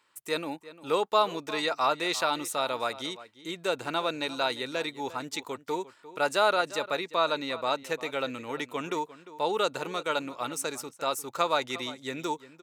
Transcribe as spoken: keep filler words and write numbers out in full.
ಅಗಸ್ತ್ಯನು ಲೋಪಾಮುದ್ರೆಯ ಆದೇಶಾನುಸಾರವಾಗಿ ಇದ್ದ ಧನವನ್ನೆಲ್ಲ ಎಲ್ಲರಿಗೂ ಹಂಚಿಕೊಟ್ಟು ಪ್ರಜಾರಾಜ್ಯ ಪರಿಪಾಲನೆಯ ಬಾಧ್ಯತೆಗಳನ್ನು ನೋಡಿಕೊಂಡು ಪೌರಧರ್ಮಗಳನ್ನು ಅನುಸರಿಸುತ್ತಾ ಸುಖವಾಗಿರಿ ಎಂದು